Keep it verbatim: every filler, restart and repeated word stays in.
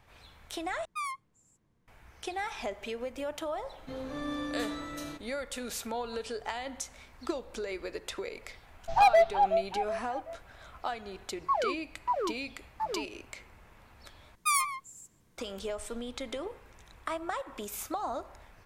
Can I... Can I help you with your toil? Uh, you're too small, little ant. Go play with a twig. I don't need your help. I need to dig, dig, dig. Thing here for me to do? I might be small,